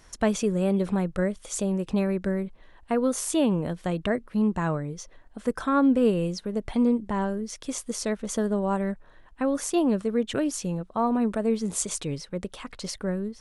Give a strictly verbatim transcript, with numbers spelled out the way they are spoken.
spicy land of my birth, sang the canary bird, I will sing of thy dark green bowers, of the calm bays where the pendant boughs kiss the surface of the water. I will sing of the rejoicing of all my brothers and sisters where the cactus grows.